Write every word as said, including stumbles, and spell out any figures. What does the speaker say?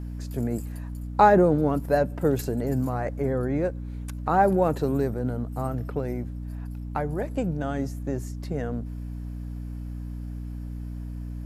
to me. I don't want that person in my area. I want to live in an enclave. I recognize this, Tim,